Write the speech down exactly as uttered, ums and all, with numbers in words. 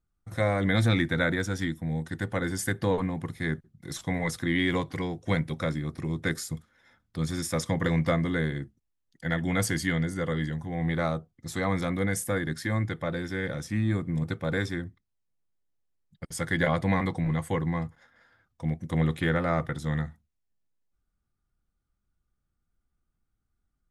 Acá, al menos en la literaria, es así, como, ¿qué te parece este tono? Porque es como escribir otro cuento, casi otro texto. Entonces estás como preguntándole en algunas sesiones de revisión, como, mira, estoy avanzando en esta dirección, ¿te parece así o no te parece? Hasta que ya va tomando como una forma, como, como lo quiera la persona.